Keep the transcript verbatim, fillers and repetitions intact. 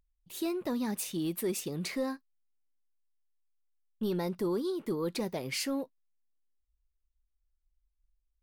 天都要骑自行车。你们读一读这本书。